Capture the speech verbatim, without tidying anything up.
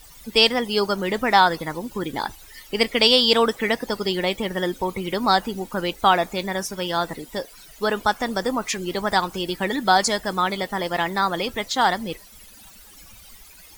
தேர்தல் வியூகம் ஈடுபடாது எனவும் கூறினார். இதற்கிடையே ஈரோடு கிழக்கு தொகுதி இடைத்தேர்தலில் போட்டியிடும் அதிமுக வேட்பாளர் தென்னரசுவை ஆதரித்து வரும் பத்தொன்பது மற்றும் இருபதாம் தேதிகளில் பாஜக மாநில தலைவர் அண்ணாமலை பிரச்சாரம் மேற்கொண்டார்.